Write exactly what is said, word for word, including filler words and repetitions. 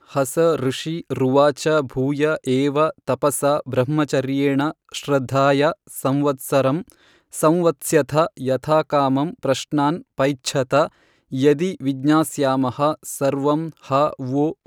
ಹಸ ಋಷಿ ರುವಾಚ ಭೂಯ ಏವ ತಪಸಾ ಬ್ರಹ್ಮಚರ್ಯೇಣ ಶ್ರದ್ಧಯಾ ಸಂವತ್ಸರಂ ಸಂವತ್ಸ್ಯಥ ಯಥಾಕಾಮಂ ಪ್ರಶ್ನಾನ್ ಪೈಚ್ಛತ ಯದಿ ವಿಜ್ಞಾಸ್ಯಾಮಃ ಸರ್ವಂ ಹ ವೋ